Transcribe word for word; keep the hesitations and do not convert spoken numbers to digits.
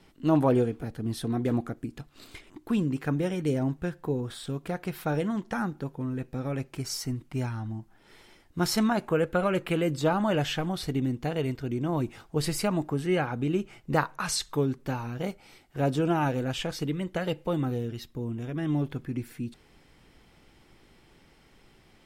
Non voglio ripetermi, insomma, abbiamo capito. Quindi cambiare idea è un percorso che ha a che fare non tanto con le parole che sentiamo, ma semmai con le parole che leggiamo e lasciamo sedimentare dentro di noi, o se siamo così abili da ascoltare, ragionare, lasciar sedimentare e poi magari rispondere, ma è molto più difficile.